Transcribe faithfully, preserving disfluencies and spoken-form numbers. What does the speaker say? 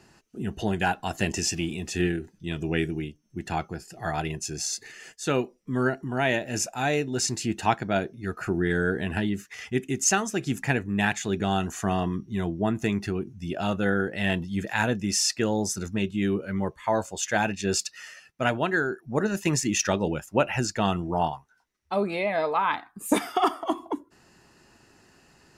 you know, pulling that authenticity into, you know, the way that we, we talk with our audiences. So Mar- Mariah, as I listen to you talk about your career and how you've, it, it sounds like you've kind of naturally gone from, you know, one thing to the other, and you've added these skills that have made you a more powerful strategist. But I wonder, what are the things that you struggle with? What has gone wrong? Oh yeah, a lot. So